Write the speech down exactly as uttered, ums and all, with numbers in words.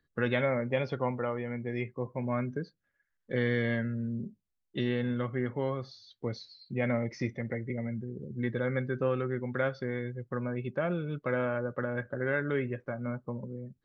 pero ya no, ya no se compra obviamente discos como antes. Eh, y en los videojuegos pues ya no existen prácticamente. Literalmente todo lo que compras es de forma digital para, para descargarlo y ya está, ¿no? Es como que